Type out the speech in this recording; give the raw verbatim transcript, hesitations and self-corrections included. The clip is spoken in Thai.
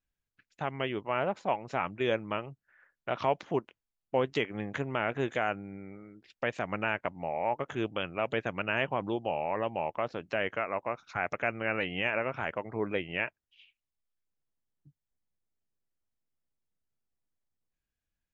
ทำมาอยู่ประมาณสักสองสามเดือนมั้งแล้วเขาผุดโปรเจกต์หนึ่งขึ้นมาก็คือการไปสัมมนากับหมอก็คือเหมือนเราไปสัมมนาให้ความรู้หมอแล้วหมอก็สนใจก็เราก็ขายประกันอะไรอย่างเงี้ยแล้วก็ขายกองทุนอะไรอย่างเงี้ย